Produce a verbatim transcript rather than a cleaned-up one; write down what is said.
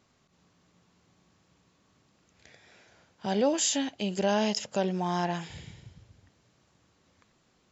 алеша играет в кальмара